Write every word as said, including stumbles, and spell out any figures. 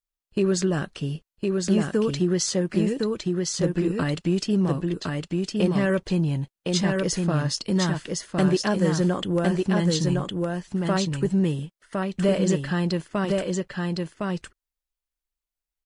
He was lucky. He was you lucky. thought he was so good. You thought he was so the good. Blue-eyed beauty mocked. The blue-eyed beauty In mocked. her opinion, in Chuck her is opinion, fast enough, is fast and the others enough, are not worth and the mentioning. others are not worth mentioning. Fight with me. Fight there with is me. a kind of fight. There is a kind of fight.